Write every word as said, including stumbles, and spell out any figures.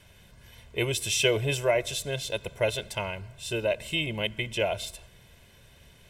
It was to show his righteousness at the present time, so that he might be just